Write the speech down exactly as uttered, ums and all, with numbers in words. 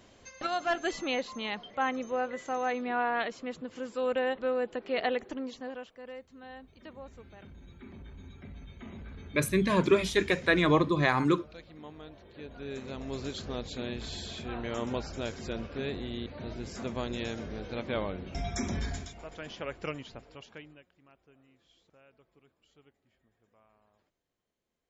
Było bardzo śmiesznie. Pani była wesoła i miała śmieszne fryzury. Były takie elektroniczne troszkę rytmy i to było super. بس انت هتروح الشركة التانية برضه هيعاملوك. Taki moment, kiedy ta muzyczna część miała mocne akcenty i zdecydowanie trafiała już. Ta część elektroniczna, troszkę inne klimaty niż te, do których przywykliśmy chyba.